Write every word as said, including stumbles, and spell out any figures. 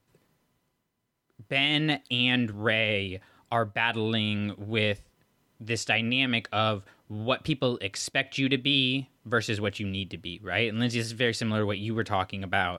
Ben and Ray are battling with this dynamic of what people expect you to be versus what you need to be, right? And Lindsay, this is very similar to what you were talking about